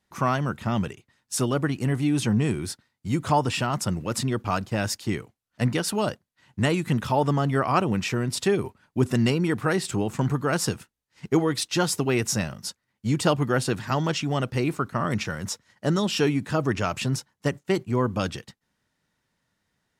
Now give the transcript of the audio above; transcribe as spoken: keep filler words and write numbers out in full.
Crime or comedy, celebrity interviews or news, you call the shots on what's in your podcast queue. And guess what? Now you can call them on your auto insurance too with the Name Your Price tool from Progressive. It works just the way it sounds. You tell Progressive how much you want to pay for car insurance, and they'll show you coverage options that fit your budget.